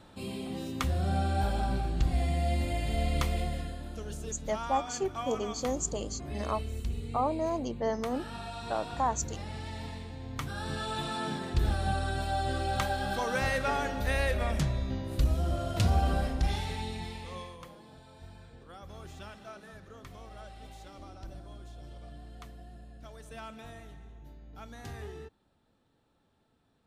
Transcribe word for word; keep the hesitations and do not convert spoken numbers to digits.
It's the flagship television station of Warner Liberman Broadcasting. Forever and ever. Can we say amen? Amen.